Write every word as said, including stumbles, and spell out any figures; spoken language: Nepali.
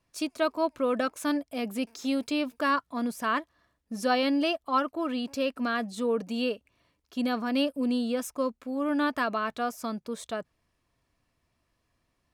चित्रको प्रोडक्सन एक्जिक्युटिभका अनुसार जयनले अर्को रिटेकमा जोड दिए किनभने उनी यसको पूर्णताबाट सन्तुष्ट थिए।